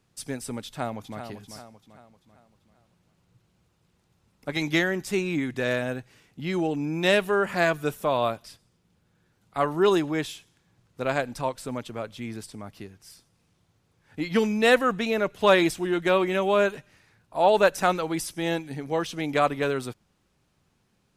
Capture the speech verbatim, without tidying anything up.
spent so much time with my kids. I can guarantee you, Dad, you will never have the thought, I really wish that I hadn't talked so much about Jesus to my kids. You'll never be in a place where you'll go, you know what, all that time that we spent worshiping God together as a